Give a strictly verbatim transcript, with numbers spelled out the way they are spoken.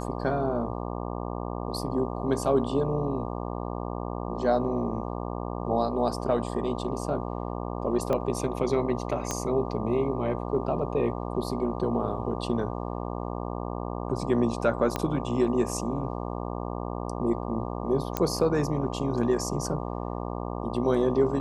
ficar, conseguiu começar o dia num, já num, num astral diferente, ele sabe? Talvez estava pensando em fazer uma meditação também. Uma época eu estava até conseguindo ter uma rotina, conseguia meditar quase todo dia ali assim, meio que, mesmo que fosse só dez minutinhos ali assim, sabe? E de manhã ali eu vejo